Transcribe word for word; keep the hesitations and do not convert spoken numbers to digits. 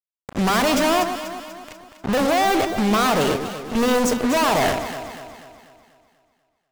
Marija? The word Mari means water.